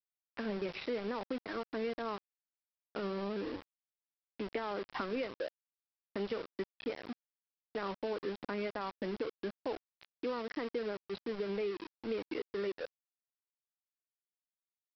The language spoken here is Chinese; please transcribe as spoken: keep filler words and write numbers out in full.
嗯，也是。那我会想要穿越到嗯比较长远的很久之前，然后或者是穿越到很久之后，希望看见的不是人类灭绝之类的。